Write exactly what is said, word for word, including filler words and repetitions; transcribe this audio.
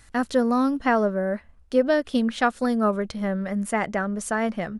After a long palaver, Giba came shuffling over to him and sat down beside him.